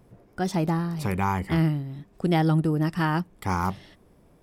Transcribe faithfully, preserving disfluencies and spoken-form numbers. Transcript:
ก็ใช้ได้ใช้ได้ครับคุณแอนลองดูนะคะครับ